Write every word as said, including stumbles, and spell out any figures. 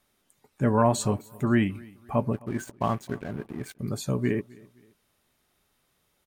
There were also three publicly sponsored entities from the Soviet Union.